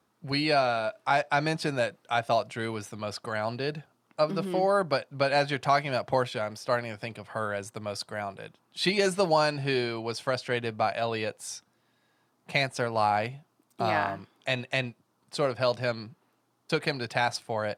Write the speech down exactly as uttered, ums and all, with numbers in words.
We, uh, I, I mentioned that I thought Drew was the most grounded of the mm-hmm. four, but but as you're talking about Portia, I'm starting to think of her as the most grounded. She is the one who was frustrated by Elliot's cancer lie, um, yeah. and and sort of held him, took him to task for it.